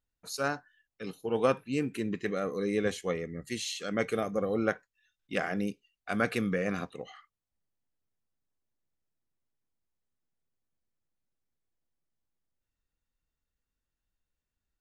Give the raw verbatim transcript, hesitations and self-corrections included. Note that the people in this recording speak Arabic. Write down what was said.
نفسها الخروجات يمكن بتبقى قليلة شوية، مفيش أماكن أقدر أقول لك يعني أماكن بعينها تروح.